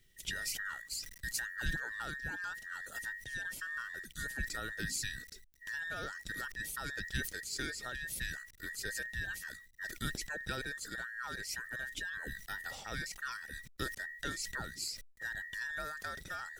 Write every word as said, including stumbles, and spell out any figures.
Just house. It's a little idea of how other people feel every time they see it. People like to let you find a gift that says how you feel. It says it beautiful. And it's propagated to the highest side of joy at the highest high. At the base place. That a panel of God.